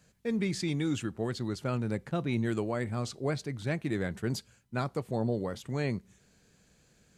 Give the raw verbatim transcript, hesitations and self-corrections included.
N B C News reports it was found in a cubby near the White House West Executive entrance, not the formal West Wing.